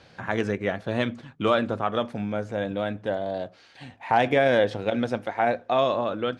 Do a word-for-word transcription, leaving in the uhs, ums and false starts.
حاجة زي كده يعني فاهم، اللي هو انت تعرفهم مثلا، اللي هو انت حاجة شغال مثلا في حاجة اه اه اللي هو انت